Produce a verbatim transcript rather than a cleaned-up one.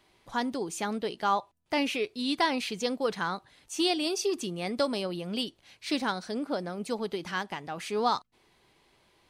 宽度相对高。但是，一旦时间过长，企业连续几年都没有盈利，市场很可能就会对它感到失望。